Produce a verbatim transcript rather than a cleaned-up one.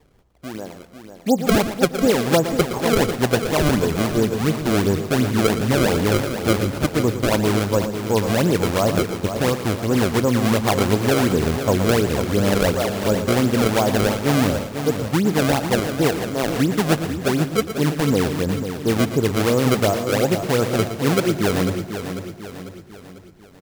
What about the thing like the court with the family who was initiated things you don't know, there's ridiculous families like, for many of them, right? The characters are in there, we don't even know how to relate it until later, you know, like, like going to the right of the in there. But these are not those things. These are just basic information that we could have learned about all the characters in the beginning,